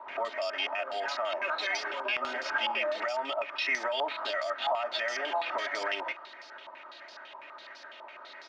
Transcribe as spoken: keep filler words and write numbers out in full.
or body at all times. In the realm of chi rolls, there are five variants for going